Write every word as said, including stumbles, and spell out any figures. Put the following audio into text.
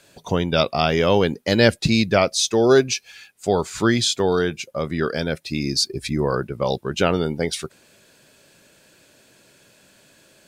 coin dot io and N F T dot storage for free storage of your N F Ts if you are a developer. Jonathan, thanks for